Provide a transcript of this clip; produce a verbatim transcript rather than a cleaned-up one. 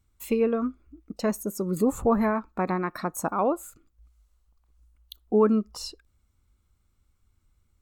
empfehle. Teste es sowieso vorher bei deiner Katze aus. Und